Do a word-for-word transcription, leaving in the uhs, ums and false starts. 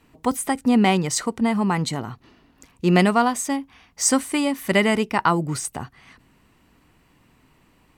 podstatně méně schopného manžela. Jmenovala se Sophie Frederika Augusta.